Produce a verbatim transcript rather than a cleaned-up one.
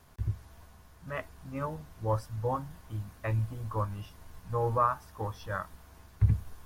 McNeill was born in Antigonish, Nova Scotia.